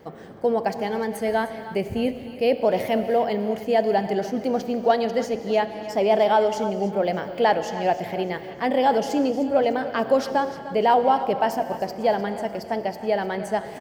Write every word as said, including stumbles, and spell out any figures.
Como castellano-manchega, decir que, por ejemplo, en Murcia durante los últimos cinco años de sequía se había regado sin ningún problema. Claro, señora Tejerina, han regado sin ningún problema a costa del agua que pasa por Castilla-La Mancha, que está en Castilla-La Mancha.